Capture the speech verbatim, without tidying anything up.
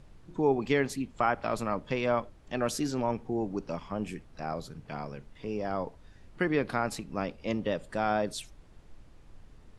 pool with guaranteed five thousand dollars payout, and our season-long pool with a one hundred thousand dollars payout. Premium content like in-depth guides,